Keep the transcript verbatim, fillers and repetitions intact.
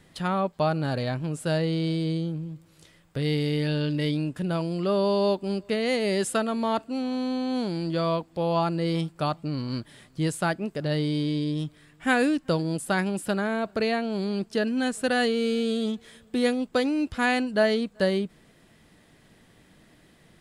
ชาวปอนเรียงใสเปลนิ่งขนมโลกเกสนมัดยอกปอนีกอดเจียสัจกระไดหายตรงสังสนาเปรียงจันทร์ใสเปียงเป็นแผ่นใดไต